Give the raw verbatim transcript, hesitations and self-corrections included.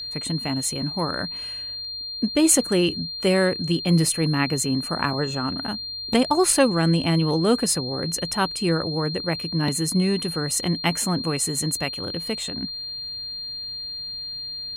fiction, fantasy, and horror. Basically, they're the industry magazine for our genre. They also run the annual Locus Awards, a top-tier award that recognizes new, diverse, and excellent voices in speculative fiction.